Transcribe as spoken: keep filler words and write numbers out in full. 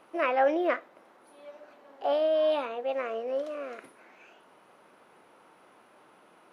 ไหนแล้วเนี่ยเอ๊ะหายไปไหนเนี่ย